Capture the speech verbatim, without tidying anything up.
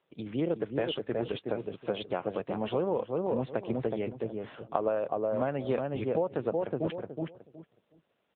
І вірити в те, що ти будеш це все життя робити. Можливо, можливо, комусь так і здається. Але в мене є гіпотеза, припущення,